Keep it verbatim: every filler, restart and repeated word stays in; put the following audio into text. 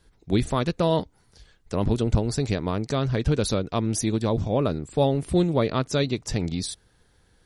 會快得多。特朗普總統星期日晚間喺推特上暗示佢有可能放寬為壓制疫情而